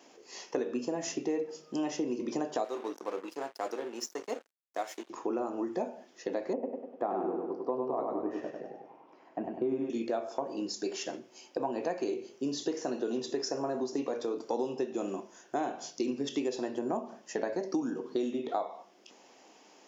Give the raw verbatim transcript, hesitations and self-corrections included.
তাহলে বিছানার শীটের সেই বিছানার চাদর বলতে পারো, বিছানার চাদরের নিচ থেকে তার সেই ফোলা আঙুলটা সেটাকে টানলো অত্যন্ত আগ্রহের সাথে, and held it up for inspection, এবং এটাকে ইন্সপেকশনের জন্য, ইন্সপেকশন মানে বুঝতেই পারছো তদন্তের জন্য, হ্যাঁ, যে ইনভেস্টিগেশনের জন্য সেটাকে তুললো, held it up.